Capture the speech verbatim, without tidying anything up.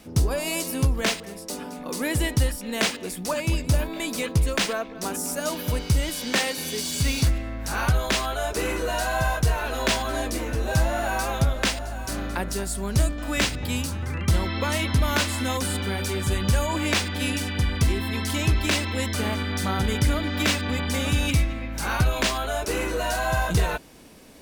Way too reckless, or is it this necklace? Wait, let me interrupt myself with this message. See, I don't wanna be loved, I don't wanna be loved. I just want a quickie, no bite marks, no scratches, and no hickeys. If you can't get with that, mommy, come get with me. I don't wanna be loved. Yeah.